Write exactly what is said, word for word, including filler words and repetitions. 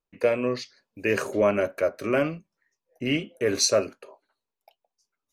de Juanacatlán y El Salto.